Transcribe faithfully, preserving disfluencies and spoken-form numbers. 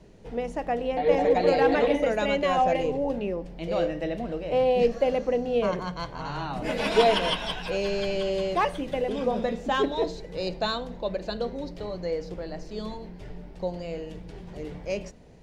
Mesa Caliente Mesa es un Caliente. programa que un se programa estrena que ahora en junio. ¿En dónde? ¿En Telemundo? ¿Qué? Eh, en Telepremier. Ah, bueno. Eh, Casi Telemundo. Conversamos, eh, estábamos conversando justo de su relación con el, el ex